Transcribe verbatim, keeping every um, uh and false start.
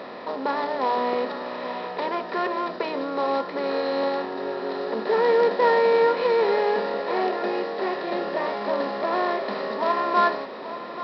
of my life, and it couldn't be more clear. I'm sorry without you here. Every second that goes by, one more